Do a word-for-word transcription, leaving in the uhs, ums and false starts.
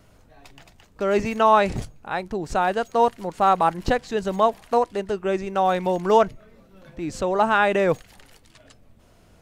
Crazy Noise, anh thủ sái rất tốt. Một pha bắn check xuyên smoke tốt đến từ Crazy Noise, mồm luôn. Tỷ số là hai đều.